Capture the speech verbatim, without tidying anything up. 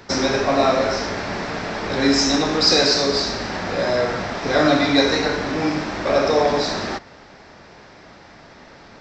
de palabras, rediseñando procesos, eh, crear una biblioteca común para todos.